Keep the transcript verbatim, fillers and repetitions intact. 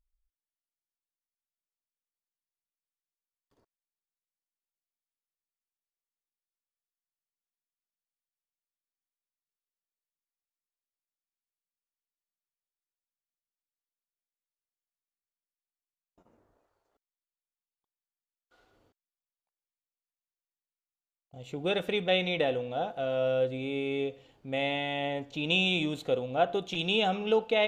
Sugar free भाई नहीं डालूंगा, अ, ये मैं चीनी यूज़ करूँगा। तो चीनी हम लोग क्या है